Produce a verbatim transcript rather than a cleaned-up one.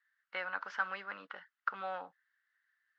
Es una cosa muy bonita, como